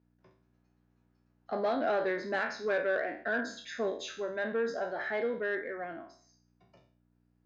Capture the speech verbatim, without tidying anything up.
Among others, Max Weber and Ernst Troeltsch were members of the Heidelberg Eranos.